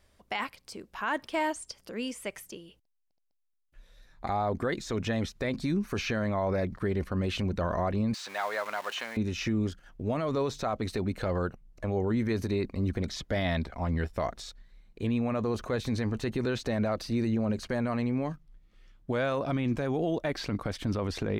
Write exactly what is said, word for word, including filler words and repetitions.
Back to Podcast three sixty. Uh, great. So, James, thank you for sharing all that great information with our audience. And now we have an opportunity to choose one of those topics that we covered, and we'll revisit it, and you can expand on your thoughts. Any one of those questions in particular stand out to you that you want to expand on anymore? Well, I mean, they were all excellent questions, obviously.